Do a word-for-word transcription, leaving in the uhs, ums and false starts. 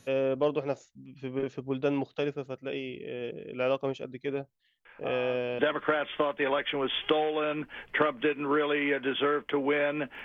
آه، برضو احنا في في في بلدان مختلفة، فتلاقي آه، العلاقة مش قد كده. Uh, آه، Democrats thought the election was stolen. Trump didn't really uh, deserve to win.